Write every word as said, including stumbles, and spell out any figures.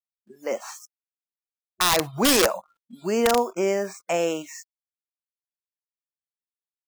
list. I will. Will is a